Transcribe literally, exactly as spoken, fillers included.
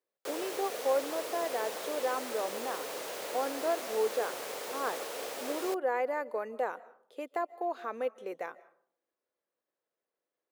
ᱩᱱᱤ ᱫᱚ ᱠᱚᱨᱱᱚᱛᱟ ᱨᱟᱡᱽᱡᱚ ᱨᱟᱢ ᱨᱚᱢᱱᱟ, ᱚᱱᱫᱷᱚᱨᱚ ᱵᱷᱳᱡᱟ ᱟᱨ ᱢᱩᱨᱩ ᱨᱟᱭᱨᱟ ᱜᱚᱱᱰᱟ ᱠᱷᱮᱛᱟᱵ ᱠᱚ ᱦᱟᱢᱮᱴ ᱞᱮᱫᱟ ᱾